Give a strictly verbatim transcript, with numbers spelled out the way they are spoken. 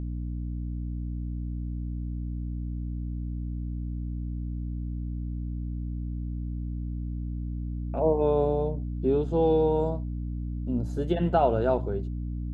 然后比如说，嗯，时间到了要回家。